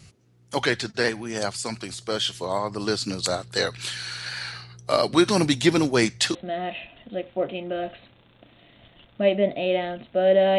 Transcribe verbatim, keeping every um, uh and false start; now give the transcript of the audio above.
Okay, today we have something special for all the listeners out there. Uh, we're going to be giving away two. Smash. It's like fourteen bucks. Might have been eight ounce, but uh,